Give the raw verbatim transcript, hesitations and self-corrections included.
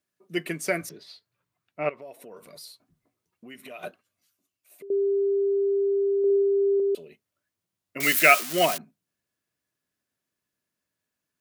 the consensus out of all four of us, we've got and we've got one